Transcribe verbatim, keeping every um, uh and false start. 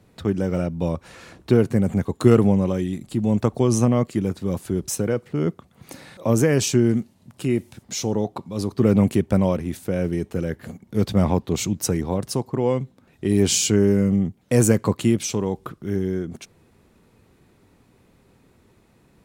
hogy legalább a történetnek a körvonalai kibontakozzanak, illetve a főbb szereplők. Az első képsorok azok tulajdonképpen archív felvételek ötvenhatos utcai harcokról, és ezek a képsorok